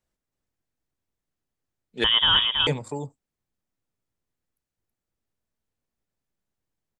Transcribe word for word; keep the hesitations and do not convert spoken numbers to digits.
يعني المفروض